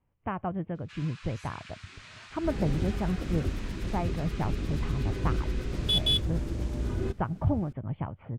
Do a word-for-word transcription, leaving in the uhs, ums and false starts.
大到就这个菌是最大的，他们等于就像是在一个小池塘的大人，对，就是掌控了整个小池